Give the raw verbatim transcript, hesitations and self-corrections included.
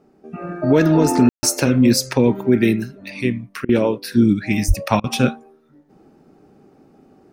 When was the last time you spoke with him prior to his departure?